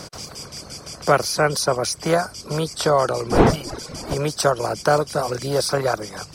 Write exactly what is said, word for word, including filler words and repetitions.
Per Sant Sebastià, mitja hora al matí i mitja hora a la tarda el dia s'allarga.